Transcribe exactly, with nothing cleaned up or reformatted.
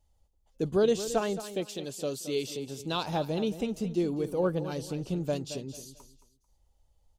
The British Science Fiction Association does not have anything to do with organizing conventions.